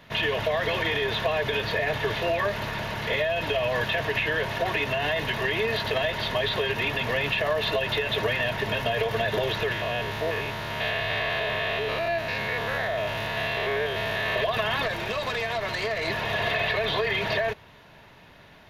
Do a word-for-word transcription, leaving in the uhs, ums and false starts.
Geo Fargo, it is five minutes after four, and our temperature at forty-nine degrees. Tonight, some isolated evening rain showers, slight chance of rain after midnight, overnight lows thirty-five and forty. One out and nobody out on the eighth. Twins leading ten.